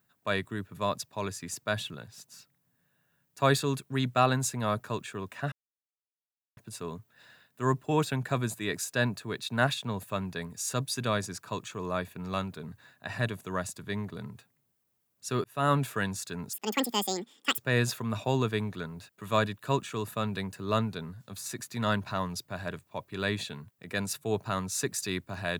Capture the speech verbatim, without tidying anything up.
by a group of arts policy specialists. Titled Rebalancing Our Cultural Capital, the report uncovers the extent to which national funding subsidises cultural life in London ahead of the rest of England. So it found, for instance, that in twenty thirteen, taxpayers from the whole of England provided cultural funding to London of sixty-nine pounds per head of population, against four pounds sixty per head